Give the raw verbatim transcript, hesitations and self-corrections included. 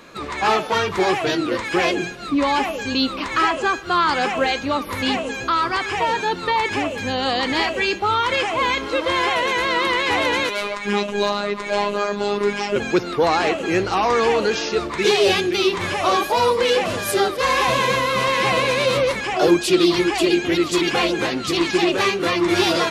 I'll find poor friendless friend. You're sleek as a thoroughbred. Your seats are a feather bed. You turn everybody's head today. We'll glide on our motor trip with pride in our ownership. The envy of all we survey. Oh, chitty, you chitty, pretty chitty, bang, bang, chitty, chitty, bang, bang, we'll